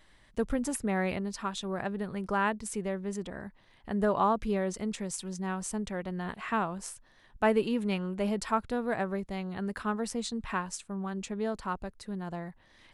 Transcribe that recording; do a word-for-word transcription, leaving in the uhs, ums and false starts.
Though Princess Mary and Natasha were evidently glad to see their visitor, and though all Pierre's interest was now centered in that house, by the evening they had talked over everything, and the conversation passed from one trivial topic to another,